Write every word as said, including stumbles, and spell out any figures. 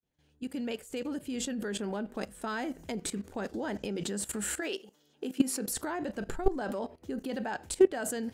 You can make Stable Diffusion version one point five and two point one images for free. If you subscribe at the Pro level, you'll get about two dozen